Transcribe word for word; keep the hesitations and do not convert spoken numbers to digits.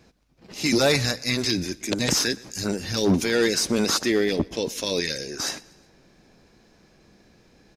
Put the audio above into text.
He later entered the Knesset and held various ministerial portfolios.